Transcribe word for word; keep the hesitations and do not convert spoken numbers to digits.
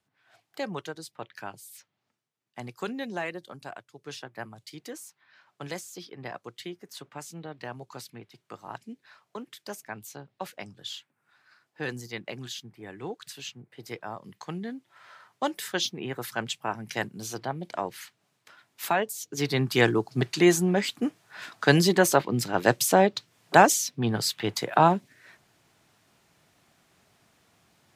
der Mutter des Podcasts. Eine Kundin leidet unter atopischer Dermatitis und lässt sich in der Apotheke zu passender Dermokosmetik beraten und das Ganze auf Englisch. Hören Sie den englischen Dialog zwischen P T A und Kundin und frischen Ihre Fremdsprachenkenntnisse damit auf. Falls Sie den Dialog mitlesen möchten, können Sie das auf unserer Website das P T A